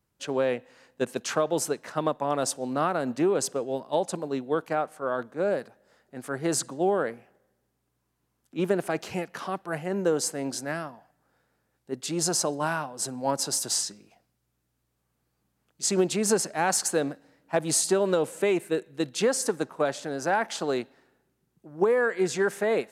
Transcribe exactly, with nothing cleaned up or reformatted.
such a way that the troubles that come upon us will not undo us, but will ultimately work out for our good and for His glory. Even if I can't comprehend those things now, that Jesus allows and wants us to see. You see, when Jesus asks them, have you still no faith? The, the gist of the question is actually, where is your faith?